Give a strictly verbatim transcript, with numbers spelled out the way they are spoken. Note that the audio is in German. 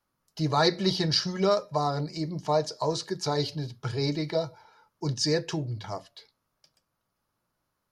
Die weiblichen Schüler waren ebenfalls ausgezeichnete Prediger und sehr tugendhaft.